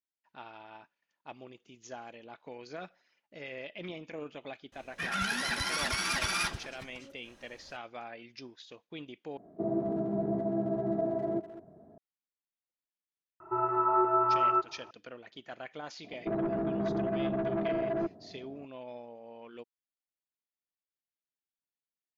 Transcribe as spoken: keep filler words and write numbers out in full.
a, a monetizzare la cosa eh, e mi ha introdotto con la chitarra classica, però eh, sinceramente interessava il giusto. Quindi poi certo, certo, però la chitarra classica è comunque uno strumento che se uno lo